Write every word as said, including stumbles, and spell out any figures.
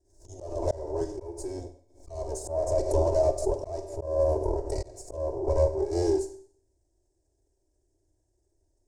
you know, like a radio too. Um, as far as like going out to a nightclub or a dance club or whatever it is.